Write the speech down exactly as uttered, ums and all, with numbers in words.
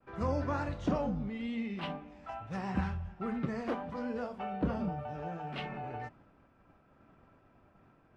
Nobody told me that I would never love another.